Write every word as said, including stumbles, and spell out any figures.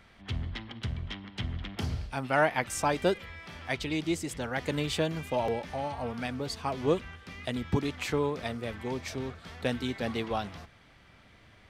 I'm very excited. Actually, this is the recognition for our, all our members' hard work, and we put it through, and we have go through twenty twenty-one.